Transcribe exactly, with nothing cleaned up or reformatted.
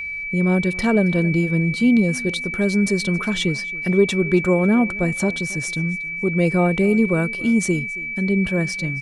The amount of talent and even genius which the present system crushes, and which would be drawn out by such a system, would make our daily work easy and interesting.